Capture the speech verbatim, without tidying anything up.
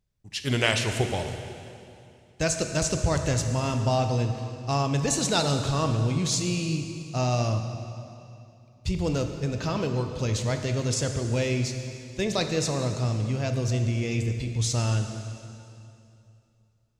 in the National Football League. That's the that's the part that's mind-boggling, um, and this is not uncommon. When you see uh, people in the in the common workplace, right? They go their separate ways. Things like this aren't uncommon. You have those N D As that people sign.